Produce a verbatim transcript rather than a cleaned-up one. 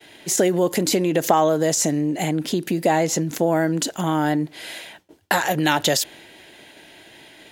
Obviously, we'll continue to follow this and, and keep you guys informed on uh, not just